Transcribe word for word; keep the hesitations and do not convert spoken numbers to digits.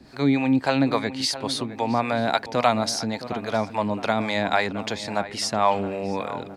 unikalnego w jakiś sposób, bo mamy aktora na scenie, który gra w monodramie, a jednocześnie napisał